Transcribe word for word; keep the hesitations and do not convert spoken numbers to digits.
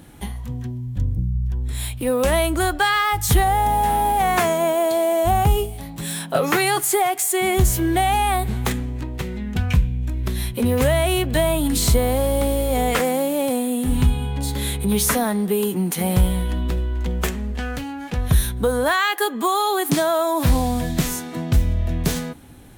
Your Wrangler by trade, a real Texas man, in your Ray-Ban shades, in your sun-beaten tan. But like a bull with no horns,